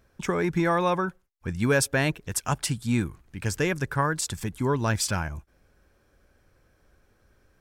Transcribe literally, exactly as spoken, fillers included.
Metro A P R lover? With U S Bank, it's up to you because they have the cards to fit your lifestyle.